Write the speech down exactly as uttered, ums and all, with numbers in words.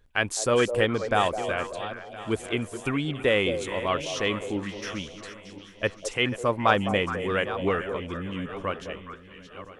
And so it came about that, within three days of our shameful retreat, a tenth of my men were at work on the new project.